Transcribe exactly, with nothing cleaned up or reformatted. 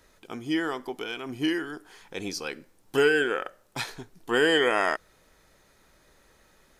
I'm here, Uncle Ben, I'm here. And he's like, Beta, Beta.